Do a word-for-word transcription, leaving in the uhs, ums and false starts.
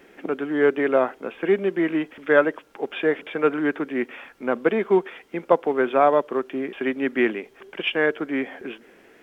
nadaljujejo dela na Srednji Beli, velik obseg se nadaljuje tudi na Bregu in pa povezava proti Srednji Beli. Pričnejo tudi z